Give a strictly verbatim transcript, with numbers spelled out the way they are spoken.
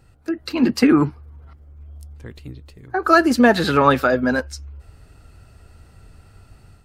Thirteen to two. Thirteen to two. I'm glad these matches are only five minutes.